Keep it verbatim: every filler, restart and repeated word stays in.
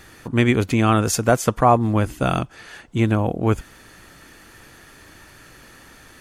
maybe it was Deanna that said that's the problem with, uh, you know, with